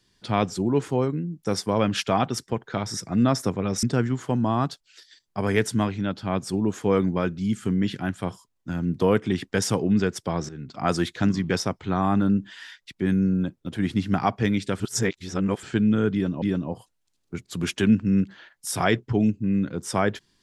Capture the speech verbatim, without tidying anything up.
Tat Solo-Folgen. Das war beim Start des Podcasts anders, da war das Interviewformat. Aber jetzt mache ich in der Tat Solo-Folgen, weil die für mich einfach ähm, deutlich besser umsetzbar sind. Also ich kann sie besser planen. Ich bin natürlich nicht mehr abhängig dafür, dass ich dann noch finde, die dann auch, die dann auch zu bestimmten Zeitpunkten äh, Zeit